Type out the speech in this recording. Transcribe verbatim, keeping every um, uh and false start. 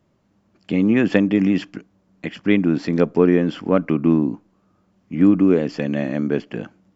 Can you scientists explain to Singaporeans what to do you do as an ambassador